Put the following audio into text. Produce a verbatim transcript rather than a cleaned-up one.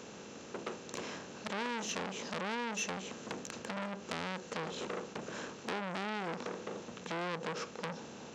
Рыжий, рыжий, конопатый, убил девушку.